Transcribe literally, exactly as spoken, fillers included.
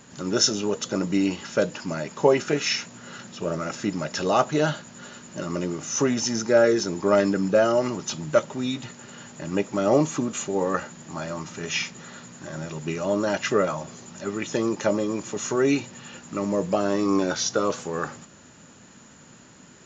And this is what's going to be fed to my koi fish. That's what I'm going to feed my tilapia. And I'm going to freeze these guys and grind them down with some duckweed and make my own food for my own fish. And it'll be all natural. Everything coming for free. No more buying uh, stuff or